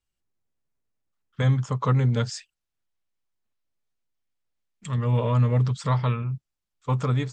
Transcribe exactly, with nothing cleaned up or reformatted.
فاهم، بتفكرني بنفسي. اللي هو اه انا برضو بصراحة الفترة دي